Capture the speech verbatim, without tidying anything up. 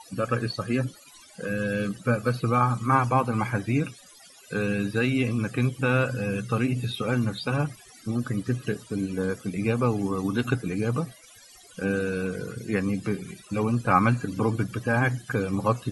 ده الرأي الصحيح. آه، بس بقى مع بعض المحاذير، آه، زي إنك أنت آه، طريقة السؤال نفسها ممكن تفرق في في الإجابة ودقة الإجابة. آه، يعني لو أنت عملت البرومبت بتاعك مغطي